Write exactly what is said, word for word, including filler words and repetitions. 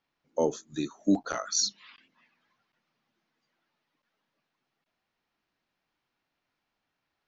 of the hookahs.